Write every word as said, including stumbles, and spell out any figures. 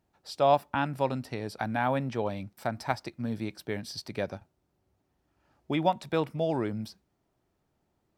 Staff and volunteers are now enjoying fantastic movie experiences together. We want to build more rooms